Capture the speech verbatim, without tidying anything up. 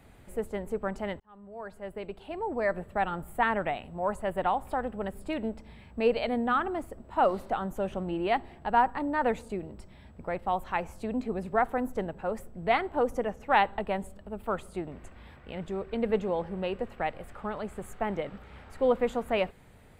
Assistant Superintendent Tom Moore says they became aware of the threat on Saturday. Moore says it all started when a student made an anonymous post on social media about another student. The Great Falls High student who was referenced in the post then posted a threat against the first student. The individual who made the threat is currently suspended. School officials say